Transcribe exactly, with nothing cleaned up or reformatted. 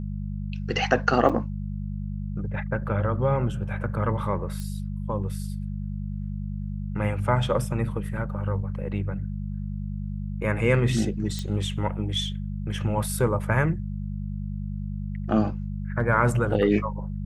بتحتاج كهرباء؟ بتحتاج كهرباء؟ مش بتحتاج كهرباء خالص خالص. ما ينفعش اصلا يدخل فيها كهرباء تقريبا. يعني هي مش مم. مش مش م- مش مش موصلة، فاهم؟ اه. حاجة عازلة طيب، للكهرباء.